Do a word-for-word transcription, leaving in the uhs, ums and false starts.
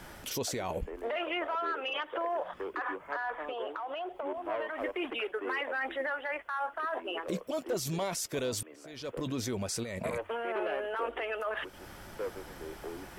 social. Desde o isolamento, assim, aumentou o número de pedidos, mas antes eu já estava fazendo. E quantas máscaras você já produziu, Marcelene? Hum, não tenho noção.